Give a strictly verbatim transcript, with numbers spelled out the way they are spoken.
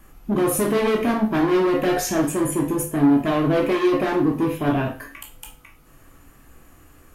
Gozotegetan panelletak saltzen zituzten eta ordaitegietan butifarrak.